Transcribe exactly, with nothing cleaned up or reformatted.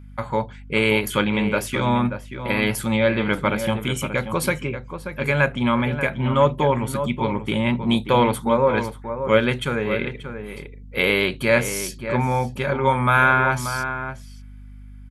trabajo, eh, su alimentación, eh, su nivel de preparación física, cosa que acá en Latinoamérica no todos los equipos lo tienen, ni todos los jugadores, por el hecho de eh, que es como que algo más